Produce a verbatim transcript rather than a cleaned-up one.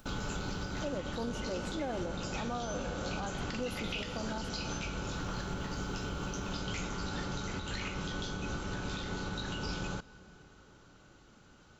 Evet, konuşma için öyle. Ama artık biliyorsun telefonlar